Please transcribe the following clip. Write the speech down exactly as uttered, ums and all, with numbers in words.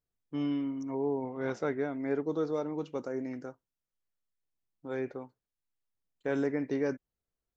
हम्म ओ ऐसा क्या, मेरे को तो इस बारे में कुछ पता ही नहीं था। वही तो। खैर लेकिन ठीक है।